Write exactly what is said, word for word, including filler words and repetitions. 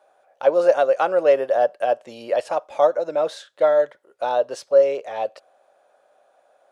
I will say, like, unrelated, at, at the, I saw part of the Mouse Guard uh, display at